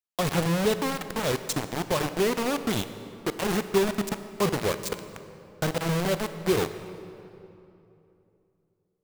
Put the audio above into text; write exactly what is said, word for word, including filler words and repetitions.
I have never tried to by word or deed that I would go to otherwise, and I never will.